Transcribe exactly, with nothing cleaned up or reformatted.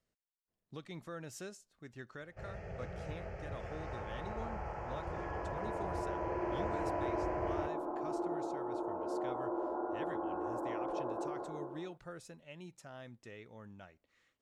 Looking for an assist with your credit card but can't get a hold of anyone? Luckily, twenty-four seven U S-based live customer service from Discover, everyone has the option to talk to a real person anytime, day or night.